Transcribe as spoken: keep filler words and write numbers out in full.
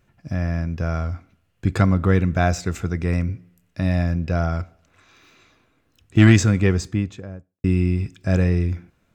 and uh, become a great ambassador for the game. And uh, he recently gave a speech at the at a